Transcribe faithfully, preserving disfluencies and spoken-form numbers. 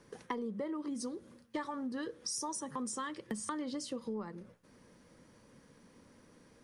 Allée Bel Horizon, quarante-deux, cent cinquante-cinq à Saint-Léger-sur-Roanne